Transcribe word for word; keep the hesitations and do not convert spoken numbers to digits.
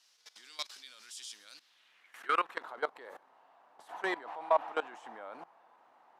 유르마 클리너를 쓰시면 이렇게 가볍게 스프레이 몇 번만 뿌려주시면